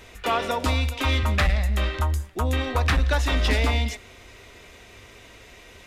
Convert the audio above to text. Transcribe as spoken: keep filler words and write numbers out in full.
'Cause a wicked man, ooh, what took us in chains.